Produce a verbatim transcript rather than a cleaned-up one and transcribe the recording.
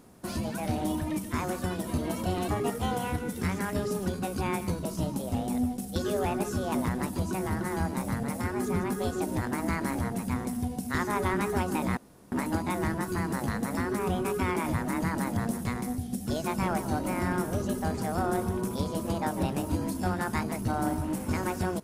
I was only three instead of the air. And all these little child to the safety rail. Did you ever see a llama kiss a llama? Oh, the llama, llama, llama, face of llama, llama, llama, dog. Half a llama, twice a llama. Not a llama, farm a llama, llama, in a car, a llama, llama, llama, dog. Is that how it's told now? Is it also old? Is it made of lemon juice, thrown up and cold? Now I saw me.